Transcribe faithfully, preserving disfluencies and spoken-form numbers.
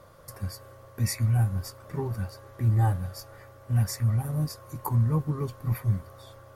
Estas pecioladas, rudas, pinnadas, lanceoladas y con lóbulos profundos.